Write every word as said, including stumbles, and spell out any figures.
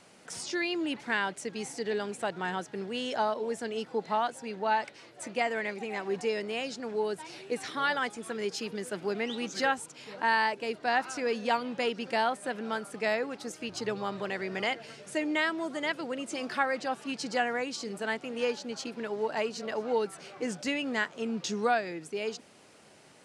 Extremely proud to be stood alongside my husband. We are always on equal parts. We work together in everything that we do, and the Asian Awards is highlighting some of the achievements of women. We just uh, gave birth to a young baby girl seven months ago, which was featured on One Born Every Minute. So now more than ever, we need to encourage our future generations, and I think the Asian Achievement Award, Asian Awards is doing that in droves. The Asian